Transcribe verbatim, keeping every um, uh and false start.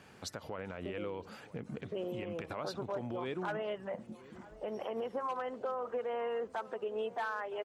hasta jugar en Aielo sí, y empezabas con Boverum. A ver, en, en ese momento que eres tan pequeñita y